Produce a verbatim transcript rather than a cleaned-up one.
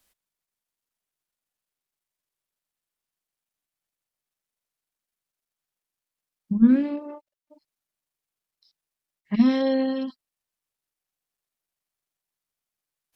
うーん。へえ。